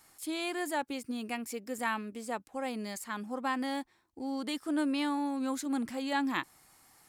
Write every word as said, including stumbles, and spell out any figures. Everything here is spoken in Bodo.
से रोजा पेजनि गांसे गोजाम बिजाब फरायनो सानह'रबानो उदैखौनो मेव मेवसो मोनखायो आंहा।